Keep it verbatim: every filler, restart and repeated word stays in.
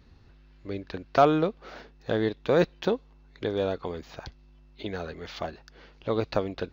Voy a intentarlo. He abierto esto y le voy a dar a comenzar. Y nada, y me falla. Lo que estaba intentando.